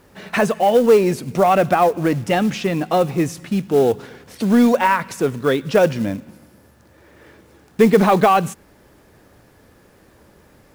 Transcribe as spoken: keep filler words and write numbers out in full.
has always brought about redemption of his people through acts of great judgment. Think of how God